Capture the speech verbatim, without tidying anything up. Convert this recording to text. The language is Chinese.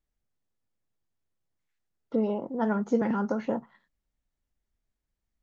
对，那种基本上都是